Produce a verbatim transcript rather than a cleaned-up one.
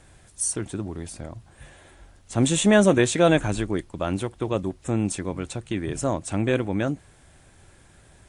있을지도 모르겠어요. 잠시 쉬면서 내 시간을 가지고 있고 만족도가 높은 직업을 찾기 위해서 장비를 보면